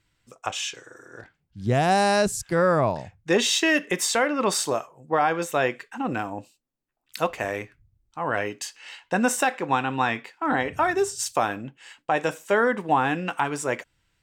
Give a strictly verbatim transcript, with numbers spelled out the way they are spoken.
Usher. Yes, girl. This shit, it started a little slow where I was like, I don't know. Okay. All right. Then the second one, I'm like, all right, all right, this is fun. By the third one, I was like,